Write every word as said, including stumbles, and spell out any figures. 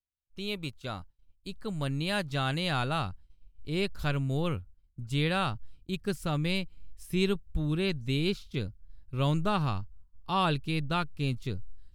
जातियें बिच्चा इक मन्नेआ जाने आह्‌ला एह् खरमोर, जेह्‌ड़ा इक समें सिर पूरे देश च रौंह्‌दा हा, हाल के द्हाकें च